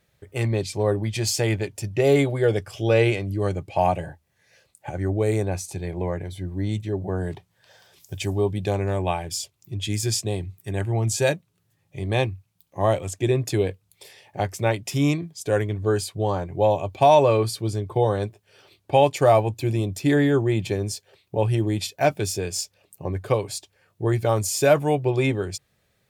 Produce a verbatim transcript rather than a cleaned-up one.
image, Lord. We just say that today we are the clay and you are the potter. Have your way in us today, Lord, as we read your word, that your will be done in our lives. In Jesus' name. And everyone said, amen. All right, let's get into it. Acts nineteen, starting in verse one. While Apollos was in Corinth, Paul traveled through the interior regions while he reached Ephesus on the coast, where he found several believers.